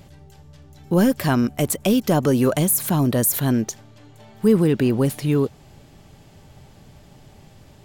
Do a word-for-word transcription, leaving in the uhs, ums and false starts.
Welcome at A W S Founders Fund. We will be with you